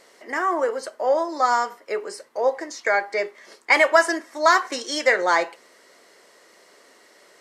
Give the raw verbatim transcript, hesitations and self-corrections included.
No, it was all love. It was all constructive. And it wasn't fluffy either. Like,